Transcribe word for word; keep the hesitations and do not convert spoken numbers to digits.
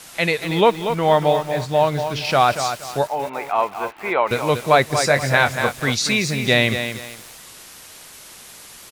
And it looked normal as long as the shots were only of the field. It looked like the second half of a preseason game.